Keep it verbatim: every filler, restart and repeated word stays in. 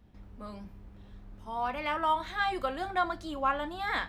มึงพอได้แล้วร้องไห้อยู่กับเรื่องเดิมมากี่วันแล้วเนี่ย